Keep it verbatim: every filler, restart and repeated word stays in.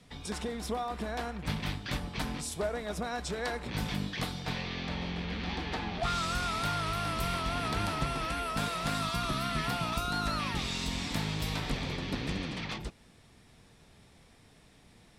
Just keeps walking, sweating his magic.